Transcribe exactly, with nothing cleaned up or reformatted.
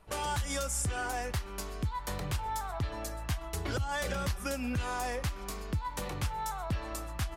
by your side. Light up the night.